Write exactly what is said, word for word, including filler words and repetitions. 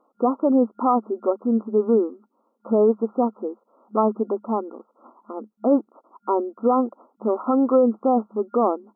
Jack and his party got into the room, closed the shutters, lighted the candles, and ate and drank till hunger and thirst were gone,